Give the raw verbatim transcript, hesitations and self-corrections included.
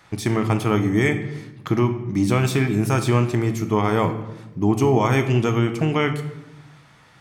방침을 관철하기 위해 그룹 미전실 인사지원팀이 주도하여 노조 와해 공작을 총괄